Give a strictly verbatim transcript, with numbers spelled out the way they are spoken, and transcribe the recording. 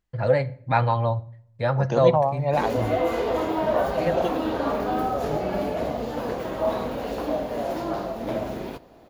Thử đi, bao ngon luôn. Kiểu ông Ủa, phải tưởng biết tô cái, nghe lại rồi. cái